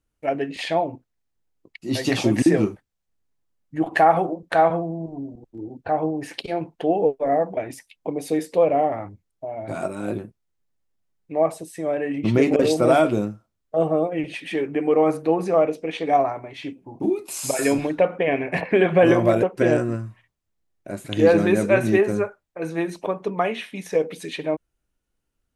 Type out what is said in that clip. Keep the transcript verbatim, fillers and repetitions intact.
estrada de chão, Isso aí o que tinha aconteceu? chovido? E o carro, o carro, o carro esquentou a água, es- começou a estourar. a- Caralho. Nossa senhora, a No gente meio da demorou umas, estrada? aham, a gente che- demorou umas doze horas para chegar lá, mas tipo, Putz. valeu muito a pena. Valeu Não, vale muito a a pena. pena. Essa Porque às região ali é vezes, às vezes, bonita. às vezes, quanto mais difícil é para você chegar